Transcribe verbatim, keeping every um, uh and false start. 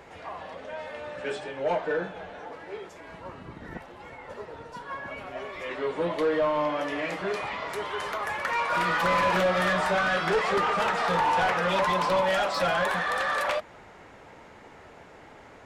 Kristen Walker. Gabriel Bouverie on the anchor. Team Canada on the inside. Richard Thompson, Tiger Olympians on the outside.